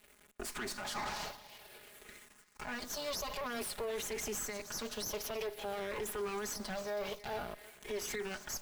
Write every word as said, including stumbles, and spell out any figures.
That's pretty special. All right, so your second round score, sixty-six, which was six under par, is the lowest in Tiger uh, history books.